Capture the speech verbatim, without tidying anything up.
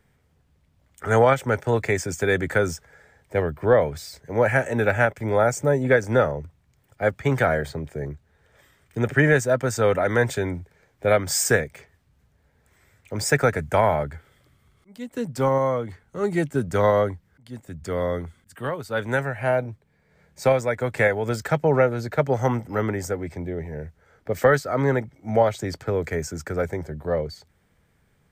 And I washed my pillowcases today because they were gross. And what ha- ended up happening last night, you guys know, I have pink eye or something. In the previous episode, I mentioned that I'm sick. I'm sick like a dog. Get the dog. Oh, get the dog. Get the dog. It's gross. I've never had... So I was like, okay, well, there's a couple re- there's a couple home remedies that we can do here. But first, I'm going to wash these pillowcases because I think they're gross.